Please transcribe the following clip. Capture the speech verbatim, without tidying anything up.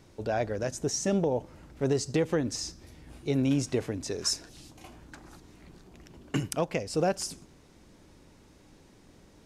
dagger. That's the symbol for this difference in these differences. Okay, so that's